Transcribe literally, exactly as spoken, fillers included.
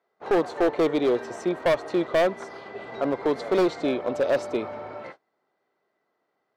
Records four K video to C F A S two cards and records Full H D onto S D.